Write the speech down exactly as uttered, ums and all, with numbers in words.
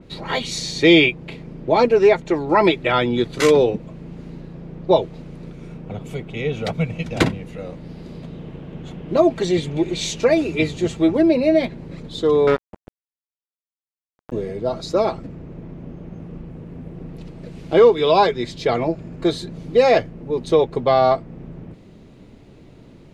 Christ's sake, why do they have to ram it down your throat? Whoa. I don't think he is ramming it down your throat. No, because he's, he's straight, he's just with women, isn't he? So, that's that. I hope you like this channel, because, yeah, we'll talk about